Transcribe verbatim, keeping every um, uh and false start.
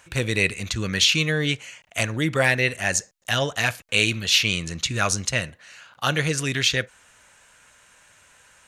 pivoted into a machinery and rebranded as L F A Machines in two thousand ten. Under his leadership,